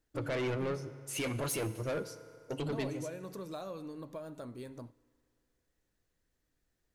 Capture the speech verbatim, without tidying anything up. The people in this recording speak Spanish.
Tocar irnos cien por ciento, ¿sabes? ¿O tú qué no, piensas? Igual en otros lados no, no pagan tan bien tampoco.